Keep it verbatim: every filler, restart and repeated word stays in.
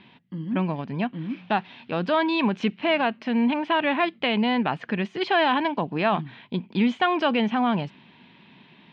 음. 그런 거거든요. 음. 그러니까 여전히 뭐 집회 같은 행사를 할 때는 마스크를 쓰셔야 하는 거고요. 음. 일상적인 상황에서